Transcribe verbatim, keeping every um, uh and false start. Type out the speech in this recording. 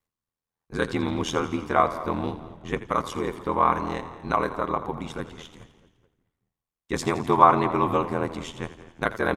Zatím musel být rád tomu, že pracuje v továrně na letadla poblíž letiště. Těsně u továrny bylo velké letiště, na kterém